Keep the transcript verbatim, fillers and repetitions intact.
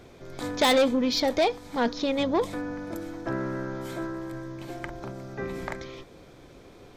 চালের গুঁড়ির সাথে মাখিয়ে নেব।